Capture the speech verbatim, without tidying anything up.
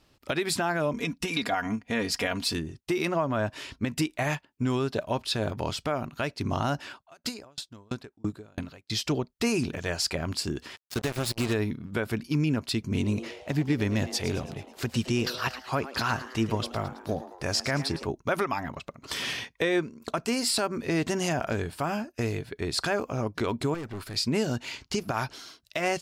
Og det vi snakkede om en del gange her i Skærmtid, det indrømmer jeg, men det er noget, der optager vores børn rigtig meget, og det er også noget, der udgør en rigtig stor del af deres skærmtid. Så derfor så giver det i hvert fald i min optik mening, at vi bliver ved med at tale om det, fordi det er i ret høj grad det, vores børn bruger deres skærmtid på. I hvert fald mange af vores børn. Øh, og det, som øh, den her øh, far øh, skrev og, og gjorde, jeg blev fascineret, det var, at